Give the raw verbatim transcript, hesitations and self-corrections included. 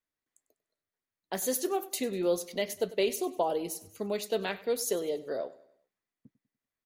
A system of tubules connects the basal bodies from which the macrocilia grow.